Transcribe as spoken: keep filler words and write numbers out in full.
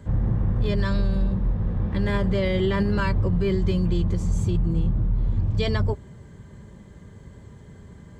Yan ang another landmark o building dito sa Sydney. Diyan ako